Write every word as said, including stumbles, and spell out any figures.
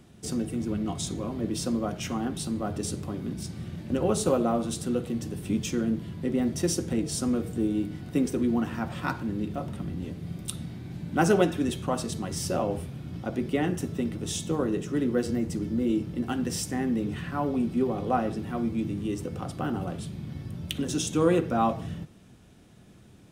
some of the things that went not so well, maybe some of our triumphs, some of our disappointments. And it also allows us to look into the future and maybe anticipate some of the things that we want to have happen in the upcoming year. And as I went through this process myself, I began to think of a story that's really resonated with me in understanding how we view our lives and how we view the years that pass by in our lives. And it's a story about